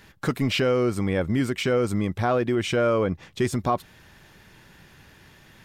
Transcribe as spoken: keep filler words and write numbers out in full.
cooking shows and we have music shows, and me and Pally do a show, and Jason Pops.